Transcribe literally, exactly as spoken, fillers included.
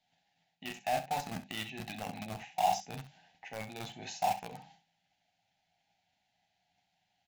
If airports in Asia did not move faster, travelers will suffer.